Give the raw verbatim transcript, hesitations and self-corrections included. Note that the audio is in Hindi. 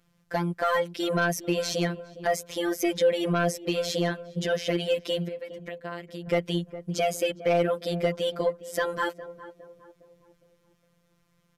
कंकाल की मांसपेशियां अस्थियों से जुड़ी मांसपेशियां जो शरीर की विविध प्रकार की गति जैसे पैरों की गति को संभव